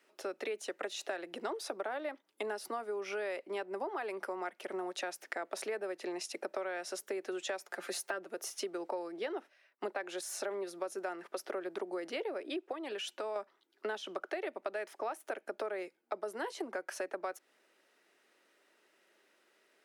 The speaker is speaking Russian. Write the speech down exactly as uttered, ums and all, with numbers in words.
Третье, прочитали геном, собрали, и на основе уже не одного маленького маркерного участка, а последовательности, которая состоит из участков из ста двадцати белковых генов, мы также, сравнив с базой данных, построили другое дерево и поняли, что наша бактерия попадает в кластер, который обозначен как сайтобат.